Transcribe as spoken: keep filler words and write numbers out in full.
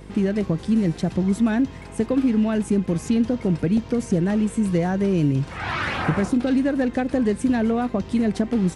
La identidad de Joaquín El Chapo Guzmán se confirmó al cien por ciento con peritos y análisis de A D N. El presunto líder del cártel del Sinaloa, Joaquín El Chapo Guzmán,